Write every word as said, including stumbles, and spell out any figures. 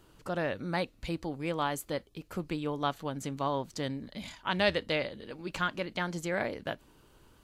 You've got to make people realise that it could be your loved ones involved. And I know that we can't get it down to zero. That